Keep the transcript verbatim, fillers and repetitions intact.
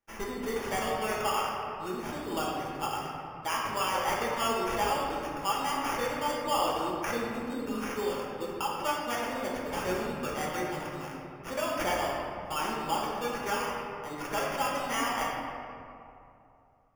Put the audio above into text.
Couldn't just settle for a car. Lucid loves his car. That's why every car we sell is a CarMax certified quality so you can be sure with upfront pricing that's conservative for every customer. So don't settle. Find Market First Drive and start shopping now at